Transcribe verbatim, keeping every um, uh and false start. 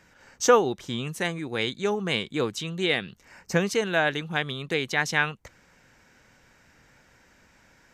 受评赞誉为优美又精炼，呈现了林怀民对家乡